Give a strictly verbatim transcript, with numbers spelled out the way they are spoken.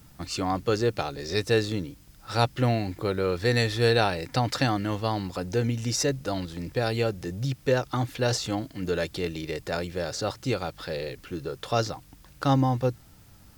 sanctions imposées par les États-Unis. Rappelons que le Venezuela est entré en novembre deux mille dix-sept dans une période d'hyperinflation de laquelle il est arrivé à sortir après plus de trois ans. Comment peut